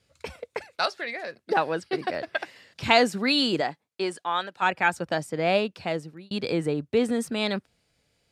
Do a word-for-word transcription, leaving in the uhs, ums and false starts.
That was pretty good. That was pretty good. Kez Reed is on the podcast with us today. Kez Reed is a businessman and